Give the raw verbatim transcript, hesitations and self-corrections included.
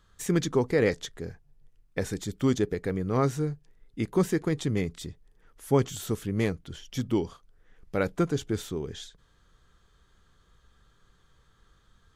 acima de qualquer ética. Essa atitude é pecaminosa e, consequentemente, fonte de sofrimentos, de dor, para tantas pessoas.